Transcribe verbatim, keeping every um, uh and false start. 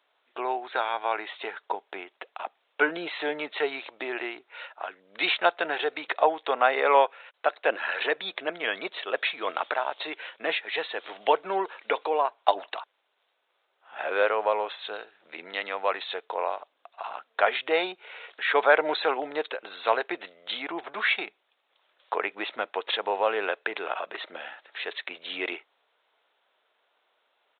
klouzávali z těch kopyt a plný silnice jich byly a když na ten hřebík auto najelo, tak ten hřebík neměl nic lepšího na práci, než že se vbodnul do kola auta. Heverovalo se, vyměňovaly se kola a každej šofér musel umět zalepit díru v duši. Kolik bychom potřebovali lepidla, aby jsme všechny díry